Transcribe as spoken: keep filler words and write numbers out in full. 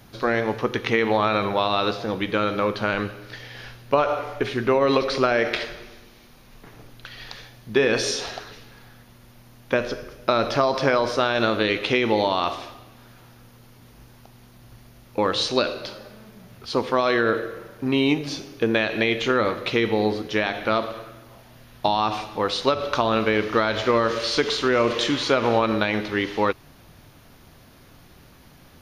spring, we'll put the cable on, and voila, this thing will be done in no time. But if your door looks like this, that's a telltale sign of a cable off or slipped. So for all your needs in that nature of cables jacked up, off, or slipped, call Innovative Garage Door, six three zero, two seven one, nine three four.